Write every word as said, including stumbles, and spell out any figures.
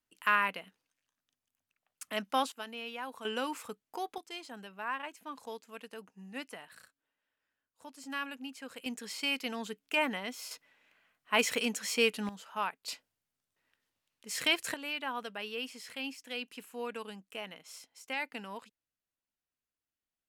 aarde. En pas wanneer jouw geloof gekoppeld is aan de waarheid van God, wordt het ook nuttig. God is namelijk niet zo geïnteresseerd in onze kennis, hij is geïnteresseerd in ons hart. De schriftgeleerden hadden bij Jezus geen streepje voor door hun kennis. Sterker nog,